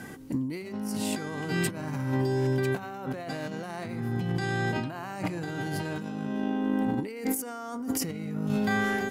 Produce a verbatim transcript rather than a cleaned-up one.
and it's a short drive to a better life that my girl deserves, and it's on the table.